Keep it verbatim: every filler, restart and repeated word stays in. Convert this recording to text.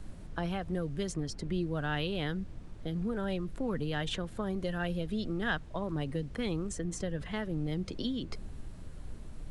I have no business to be what I am, and when I am forty I shall find that I have eaten up all my good things instead of having them to eat.